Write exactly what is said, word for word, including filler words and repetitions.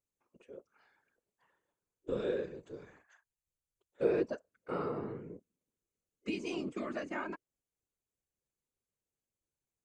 就对对对的，嗯，毕竟就是在加拿大。